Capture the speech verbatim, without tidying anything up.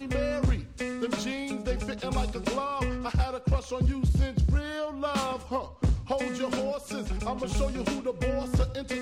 Mary. Them jeans, they fitting like a glove. I had a crush on you since real love, huh? Hold your horses, I'ma show you who the boss of